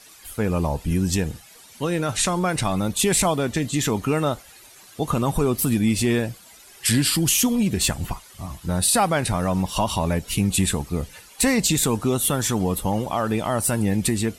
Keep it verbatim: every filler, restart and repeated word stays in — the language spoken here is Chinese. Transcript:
费了老鼻子劲了。所以呢，上半场呢介绍的这几首歌呢，我可能会有自己的一些直抒胸臆的想法啊。那下半场让我们好好来听几首歌。这几首歌算是我从二零二三年这些